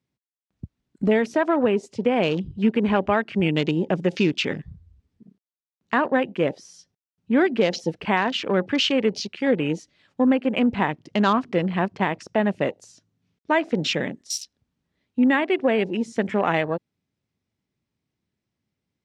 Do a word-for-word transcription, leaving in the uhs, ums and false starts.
There are several ways today you can help our community of the future. Outright gifts. Your gifts of cash or appreciated securities will make an impact and often have tax benefits. Life insurance. United Way of East Central Iowa